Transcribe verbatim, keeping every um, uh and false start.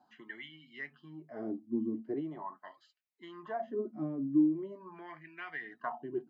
چینویی یکی از بزرگترین آنهاست. این جشن دومین ماه نو تقویم